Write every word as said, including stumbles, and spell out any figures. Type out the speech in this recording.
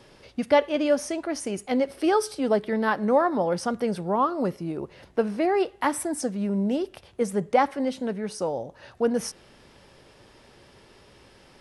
You've got idiosyncrasies, and it feels to you like you're not normal or something's wrong with you. The very essence of unique is the definition of your soul. When the